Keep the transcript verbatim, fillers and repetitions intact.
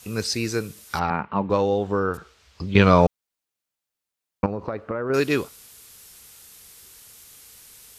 in the season. Uh, I'll go over, you know, what it look like, but I really do.